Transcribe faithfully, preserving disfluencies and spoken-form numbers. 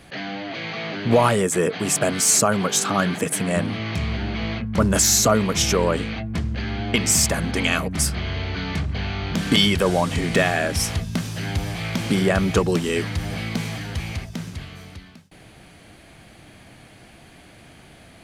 Why is it we spend so much time fitting in when there's so much joy in standing out? Be the one who dares. B M W.